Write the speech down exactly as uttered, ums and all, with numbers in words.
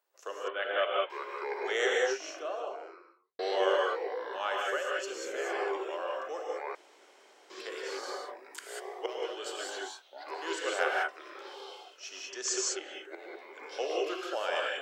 from the neck up, where'd she go? Or, my friends and family are important. Case. Well, listeners, here's what happened. She disappeared and told her client